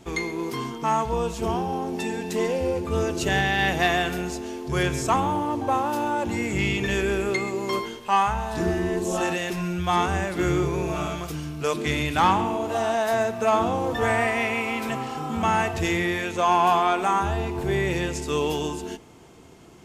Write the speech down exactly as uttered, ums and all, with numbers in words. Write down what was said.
I was wrong to take a chance with somebody new. I sit in my room looking out at the rain. My tears are like crystals